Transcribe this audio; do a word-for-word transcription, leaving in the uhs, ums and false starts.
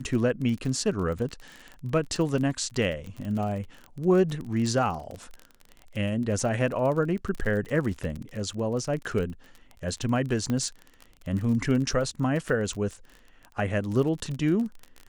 to let me consider of it, but till the next day, and I would resolve. And as I had already prepared everything as well as I could as to my business, and whom to entrust my affairs with, I had little to do